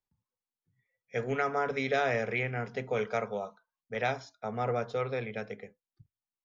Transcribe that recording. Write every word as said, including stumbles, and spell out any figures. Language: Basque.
Egun hamar dira herrien arteko elkargoak, beraz, hamar batzorde lirateke.